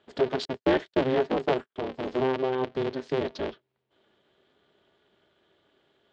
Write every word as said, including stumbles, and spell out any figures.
gydag ystyriaeth gyfieithyddol o ddrama a byd y theatr.